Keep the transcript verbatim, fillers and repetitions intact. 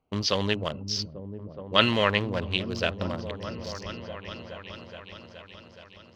Once, only once. One morning when he was at the market.